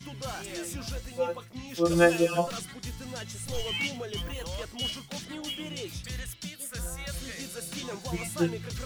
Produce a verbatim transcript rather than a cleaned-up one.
Туда сюжеты не по книжкам, на этот раз будет иначе. Снова думали предки, от мужиков не уберечь. Переспит соседкой, следит за стилем волосами, как